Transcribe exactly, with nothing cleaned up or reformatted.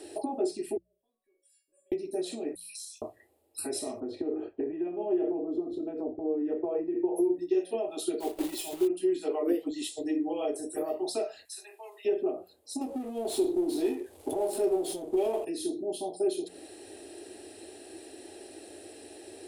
Parce qu'il faut la méditation est très simple, parce que évidemment il n'y a pas besoin de se mettre en il n'y a pas il n'est pas obligatoire de se mettre en position de lotus, d'avoir la position des doigts, et cetera. Pour ça, ce n'est pas obligatoire. Simplement se poser, rentrer dans son corps et se concentrer sur